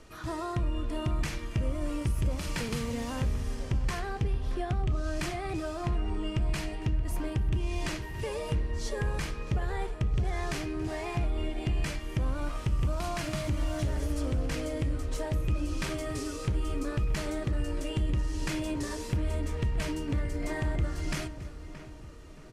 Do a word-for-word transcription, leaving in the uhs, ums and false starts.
Hold on, will you step it up? I'll be your one and only. Let's make it official right now. I'm ready for for it. Trust you, will you trust me? Will you be my family, be my friend and my lover?